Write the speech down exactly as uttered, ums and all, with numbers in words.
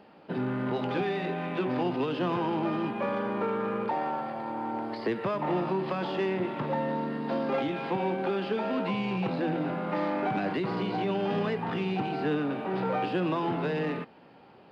Pour tuer de pauvres gens, c'est pas pour vous fâcher, il faut que je vous dise, ma décision est prise, je m'en vais.